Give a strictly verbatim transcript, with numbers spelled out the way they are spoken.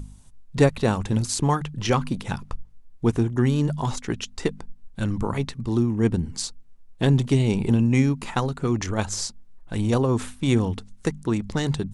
decked out in a smart jockey cap with a green ostrich tip and bright blue ribbons, and gay in a new calico dress, a yellow field thickly planted